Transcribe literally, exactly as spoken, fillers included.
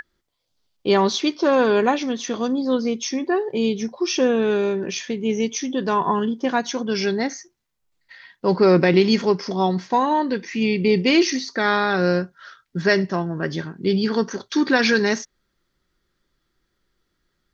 Et ensuite, euh, là, je me suis remise aux études et du coup, je, je fais des études dans, en littérature de jeunesse. Donc, euh, bah, les livres pour enfants, depuis bébé jusqu'à euh, vingt ans, on va dire. Les livres pour toute la jeunesse.